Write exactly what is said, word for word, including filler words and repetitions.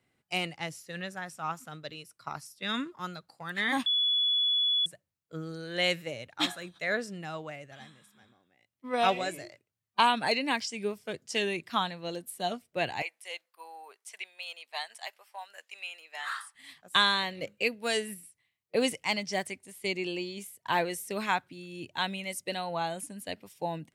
And as soon as I saw somebody's costume on the corner, I was livid. I was like, there's no way that I missed my moment. Right. How was it? Um, I didn't actually go for, to the carnival itself, but I did go to the main event. I performed at the main event. And it was it was energetic to say the least. I was so happy. I mean, it's been a while since I performed